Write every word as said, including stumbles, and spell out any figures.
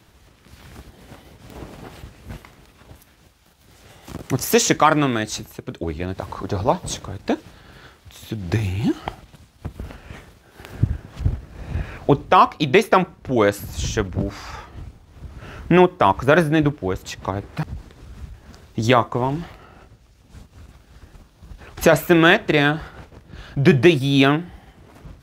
Ось це шикарно мечиться. Ой, я не так одягла, чекайте. Сюди. От так, і десь там пояс ще був. Ну так, зараз знайду пояс, чекайте. Як вам? Ця симетрія додає